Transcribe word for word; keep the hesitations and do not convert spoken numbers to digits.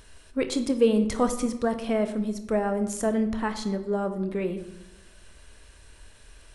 Richard Devine tossed his black hair from his brow in sudden passion of love and grief.